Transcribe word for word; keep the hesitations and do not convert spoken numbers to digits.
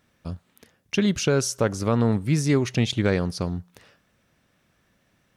czyli przez tak zwaną wizję uszczęśliwiającą.